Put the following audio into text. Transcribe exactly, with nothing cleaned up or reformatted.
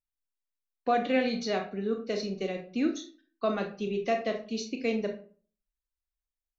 Pot realitzar productes interactius com activitat artística independent.